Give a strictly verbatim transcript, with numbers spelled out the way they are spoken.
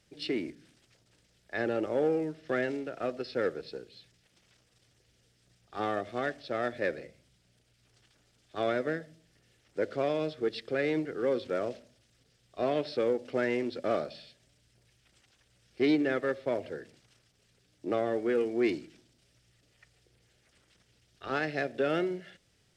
chief and an old friend of the services. Our hearts are heavy. However, the cause which claimed Roosevelt also claims us. He never faltered, nor will we. I have done